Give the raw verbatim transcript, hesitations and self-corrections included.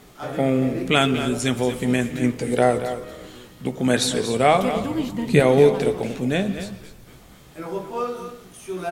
com o Plano de Desenvolvimento Integrado do Comércio Rural, que é a outra componente.